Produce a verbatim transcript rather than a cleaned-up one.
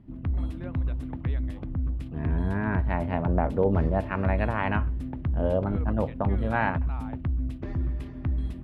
มันเรื่องมันจะสนุกได้ยังไงอ่าใช่ใช่มันแบบดูเหมือนจะทำอะไรก็ได้เนาะเออมันสนุกตรงที่ว่า